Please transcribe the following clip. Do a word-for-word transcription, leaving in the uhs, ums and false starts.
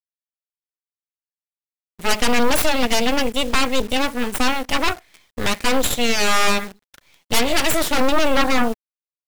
فكان المثل اللي جايلنا جديد بقى بيدينا في مثال كده ما كانش يعني احنا بس مش فاهمين اللغة